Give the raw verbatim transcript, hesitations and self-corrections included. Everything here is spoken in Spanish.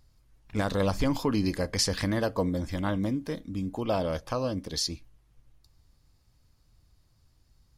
La relación jurídica que se genera convencionalmente vincula a los estados entre sí.